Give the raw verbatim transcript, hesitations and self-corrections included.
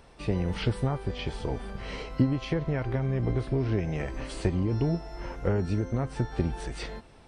в шестнадцать часов и вечерние органные богослужения в среду девятнадцать тридцать.